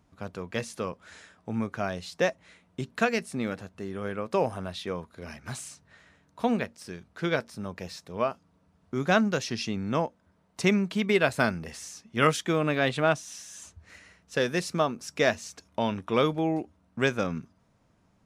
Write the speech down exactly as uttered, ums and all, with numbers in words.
方をゲストをお迎えしていっかげつにわたっていろいろとお話を伺います。今月くがつのゲストはウガンダ出身のティム・キビラさんです。よろしくお願いします。So this month's guest on Global Rhythm